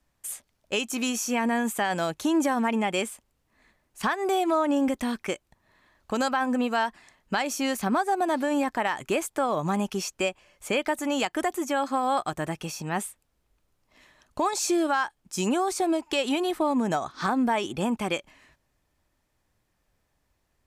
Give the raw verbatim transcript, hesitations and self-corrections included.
エイチビーシー アナウンサーの金城まりなです。サンデーモーニングトーク。この番組は毎週さまざまな分野からゲストをお招きして生活に役立つ情報をお届けします。今週は事業所向けユニフォームの販売・レンタル。